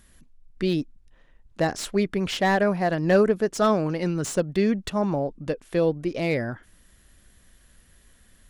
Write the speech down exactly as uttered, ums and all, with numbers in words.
beat, that sweeping shadow had a note of its own in the subdued tumult that filled the air.